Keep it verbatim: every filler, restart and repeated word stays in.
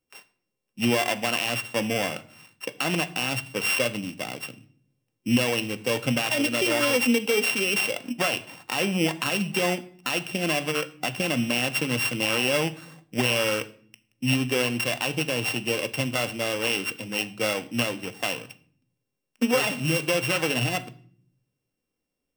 You uh, want to ask for more. So I'm going to ask for seventy thousand, knowing that they'll come back and with another. And the key word is negotiation. Right. I, I don't, I can't ever, I can't imagine a scenario where you go and say, I think I should get a ten thousand dollars raise, and they go, no, you're fired. Right. That's, that's never going to happen.